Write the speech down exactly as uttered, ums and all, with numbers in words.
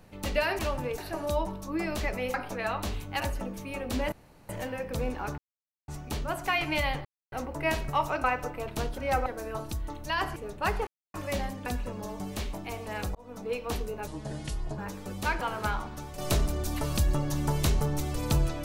De duimpje eronder, omhoog, hoe je ook hebt mee, dankjewel. En natuurlijk vieren met een leuke winactie. Wat kan je winnen? Een boeket of een bijpakket, wat je er bij wilt. Laat weten wat je gaat winnen, duimpje omhoog. En uh, over een week wordt de winnaar boeken. Maar goed, dank allemaal.